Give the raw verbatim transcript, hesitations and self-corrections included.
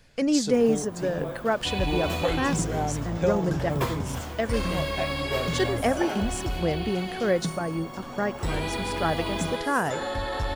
In these days of the corruption of the upper classes and Roman decadence, everything, shouldn't every innocent whim be encouraged by you upright ones who strive against the tide?